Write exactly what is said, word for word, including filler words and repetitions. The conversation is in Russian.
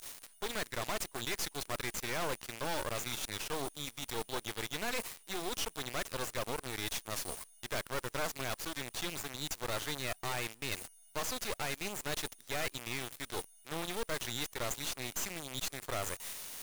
понимать грамматику, лексику, смотреть сериалы, кино, различные шоу и видеоблоги в оригинале и лучше понимать разговорную речь на слух. Итак, в этот раз мы обсудим, чем заменить выражение I mean. По сути, I mean значит «я имею в виду», но у него также есть различные синонимичные фразы.